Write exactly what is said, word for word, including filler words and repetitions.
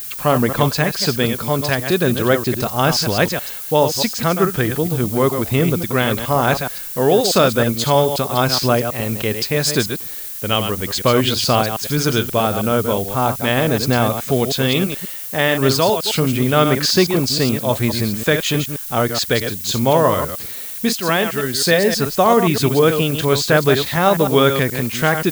Primary contacts have been contacted and directed to isolate, while six hundred people who work with him at the Grand Hyatt are also being told to isolate and get tested. The number of exposure sites visited by the Nobel Park man is now at fourteen, and results from genomic sequencing of his infection are expected tomorrow. Mister Andrews says authorities are working to establish how the worker contracted